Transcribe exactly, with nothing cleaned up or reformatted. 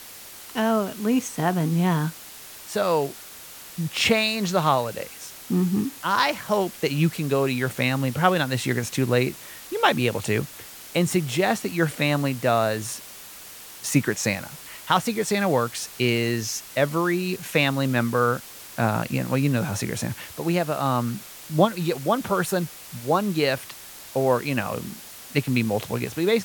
Oh, at least seven, yeah. So change the holidays. Mm-hmm. I hope that you can go to your family, probably not this year because it's too late. You might be able to, and suggest that your family does Secret Santa. How Secret Santa works is every family member, uh, you know, well, you know how Secret Santa, but we have a, um, one, you get one person, one gift, or, you know, it can be multiple gifts. But basically,